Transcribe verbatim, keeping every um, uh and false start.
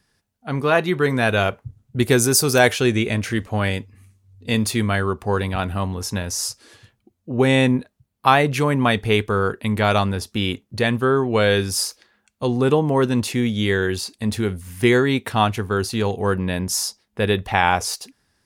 I'm glad you bring that up, because this was actually the entry point into my reporting on homelessness. When I joined my paper and got on this beat, Denver was a little more than two years into a very controversial ordinance that had passed